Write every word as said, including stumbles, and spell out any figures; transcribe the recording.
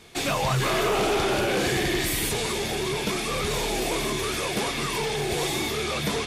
No one will.